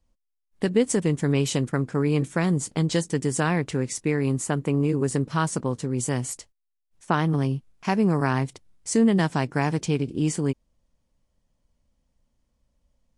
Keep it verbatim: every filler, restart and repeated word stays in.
The bits of information from Korean friends and just a desire to experience something new was impossible to resist. Finally, having arrived, soon enough I gravitated easily